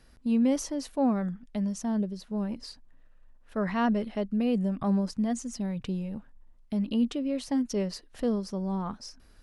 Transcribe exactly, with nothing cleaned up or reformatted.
You miss his form and the sound of his voice, for habit had made them almost necessary to you, and each of your senses feels the loss.